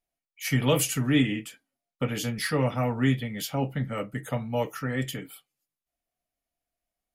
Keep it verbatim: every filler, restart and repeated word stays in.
She loves to read, but is unsure how reading is helping her become more creative.